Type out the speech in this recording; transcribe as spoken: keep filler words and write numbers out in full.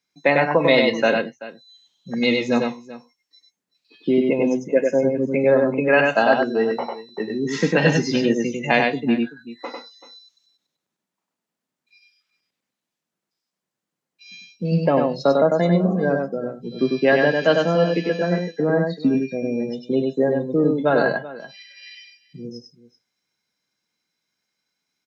pé na comédia, sabe? Na minha visão. Que tem umas explicações muito, engra- muito engraçadas, velho. Você tá assistindo assim, reais comigo. Então, só tá saindo melhor agora. Porque a adaptação é feita pela Netflix, né? A Netflix é muito devagar. Isso, isso.